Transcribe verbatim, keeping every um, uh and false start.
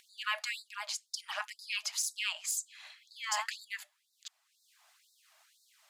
and I'm doing, but I just didn't have the creative space yeah. to kind of